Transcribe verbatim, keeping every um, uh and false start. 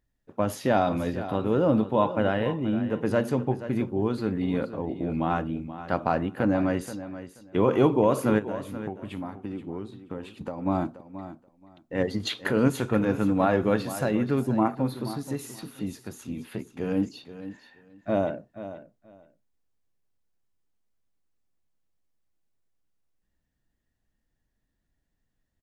passear, mas eu tô adorando, pô, a praia é linda, apesar de ser um pouco perigoso ali a- o, o mar em Taparica, né? Mas eu, eu gosto, na verdade, um pouco de mar perigoso, que eu acho que dá uma. É, a gente cansa quando entra no mar, eu gosto de sair do, do mar como se fosse um exercício físico, assim, ofegante. Ah,